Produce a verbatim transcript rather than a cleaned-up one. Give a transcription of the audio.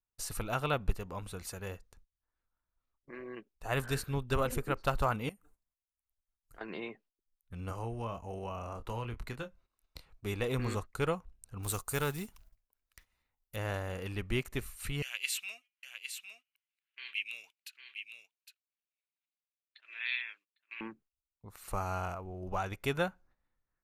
بس في الاغلب بتبقى مسلسلات. امم تعرف ديس نوت ده بقى الفكره بتاعته عن ايه؟ عن ايه؟ ان هو هو طالب كده بيلاقي امم مذكره. المذكره دي آه اللي بيكتب فيها اسمه فيها اسمه بيموت بيموت تمام. ف وبعد كده